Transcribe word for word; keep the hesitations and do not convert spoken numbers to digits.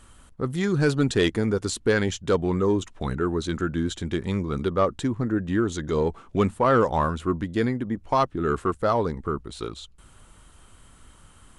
A view has been taken that the Spanish double-nosed pointer was introduced into England about two hundred years ago when firearms were beginning to be popular for fowling purposes.